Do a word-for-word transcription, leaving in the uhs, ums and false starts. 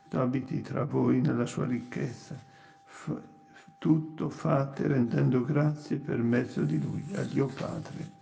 Tu abiti tra voi nella sua ricchezza. F- tutto fate rendendo grazie per mezzo di Lui a Dio Padre.